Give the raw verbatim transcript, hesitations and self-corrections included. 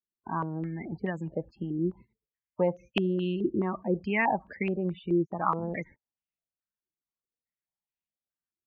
um, in two thousand fifteen with the, you know, idea of creating shoes that are